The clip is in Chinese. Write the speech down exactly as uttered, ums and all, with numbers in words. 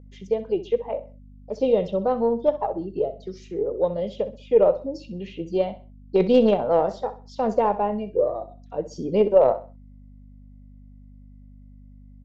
时间可以支配。而且远程办公最好的一点就是我们省去了通勤的时间，也避免了上上下班那个呃挤那个